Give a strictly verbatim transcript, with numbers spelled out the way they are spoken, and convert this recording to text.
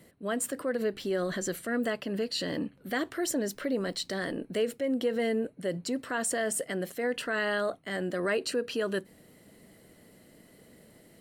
Once the Court of Appeal has affirmed that conviction, that person is pretty much done. They've been given the due process and the fair trial and the right to appeal that